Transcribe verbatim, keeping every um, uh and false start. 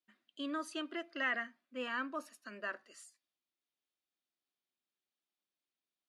y no siempre clara de ambos estandartes.